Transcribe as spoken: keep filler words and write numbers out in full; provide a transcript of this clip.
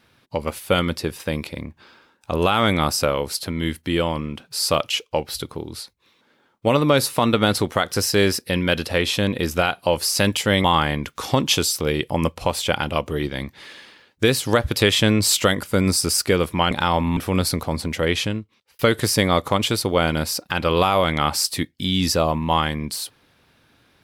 of affirmative thinking, allowing ourselves to move beyond such obstacles. One of the most fundamental practices in meditation is that of centering mind consciously on the posture and our breathing. This repetition strengthens the skill of mind, our mindfulness and concentration, focusing our conscious awareness and allowing us to ease our minds.